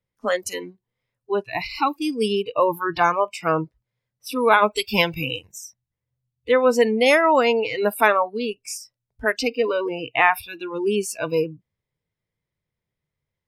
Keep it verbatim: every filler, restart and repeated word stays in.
Clinton with a healthy lead over Donald Trump throughout the campaigns. There was a narrowing in the final weeks, particularly after the release of a